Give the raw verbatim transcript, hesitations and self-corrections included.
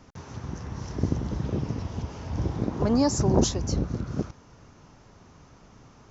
мне слушать